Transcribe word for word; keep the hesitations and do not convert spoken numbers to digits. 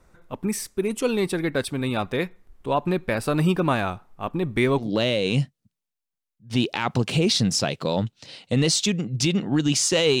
अपनी spiritual nature के touch में नहीं आते तो आपने पैसा नहीं कमाया, आपने बेवकूफ lay the application cycle, and this student didn't really say